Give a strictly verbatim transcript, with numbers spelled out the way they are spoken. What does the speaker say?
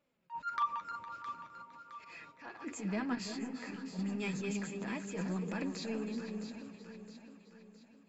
Как у тебя машинка? У меня есть, кстати, ламборджини.